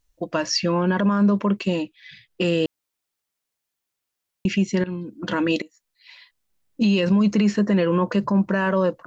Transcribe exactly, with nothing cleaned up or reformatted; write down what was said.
preocupación, Armando, porque eh, es difícil, Ramírez. Y es muy triste tener uno que comprar o de